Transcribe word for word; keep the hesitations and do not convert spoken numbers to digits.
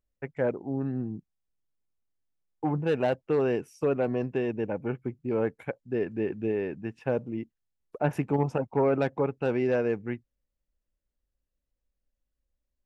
sacar un, un relato de solamente de la perspectiva de, Ca- de, de, de, de Charlie, así como sacó la corta vida de Brit.